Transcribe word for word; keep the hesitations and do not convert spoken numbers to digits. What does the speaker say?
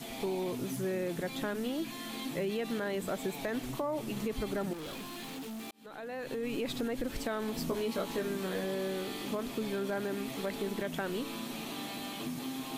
tu z graczami. Jedna jest asystentką i dwie programują. No ale jeszcze najpierw chciałam wspomnieć o tym wątku związanym właśnie z graczami.